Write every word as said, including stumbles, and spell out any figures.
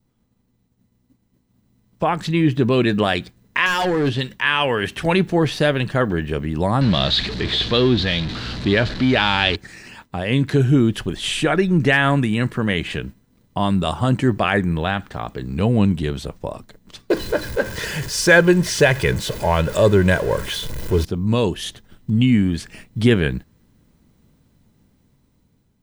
Fox News devoted like hours and hours, twenty-four seven coverage of Elon Musk exposing the F B I uh, in cahoots with shutting down the information on the Hunter Biden laptop, and no one gives a fuck. Seven seconds on other networks was the most news given